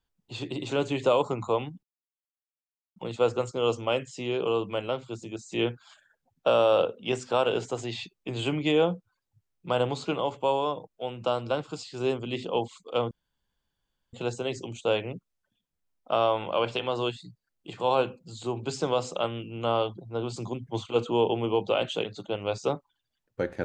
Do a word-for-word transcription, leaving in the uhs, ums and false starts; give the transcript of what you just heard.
Ich ich ich will natürlich da auch hinkommen und ich weiß ganz genau, dass mein Ziel oder mein langfristiges Ziel äh, jetzt gerade ist, dass ich ins Gym gehe, meine Muskeln aufbaue und dann langfristig gesehen will ich auf ähm, Calisthenics umsteigen. Ähm, aber ich denke mal so, ich, ich brauche halt so ein bisschen was an einer, einer gewissen Grundmuskulatur, um überhaupt da einsteigen zu können, weißt du? Bei